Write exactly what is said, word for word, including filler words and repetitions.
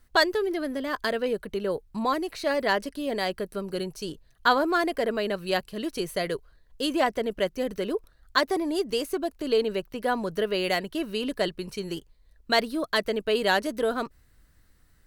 పంతొమ్మిది వందల అరవై ఒకటిలో, మానెక్ షా రాజకీయ నాయకత్వం గురించి అవమానకరమైన వ్యాఖ్యలు చేశాడు, ఇది అతని ప్రత్యర్థులు అతనిని దేశభక్తి లేని వ్యక్తిగా ముద్ర వేయడానికి వీలు కల్పించింది, మరియు అతనిపై రాజద్రోహం.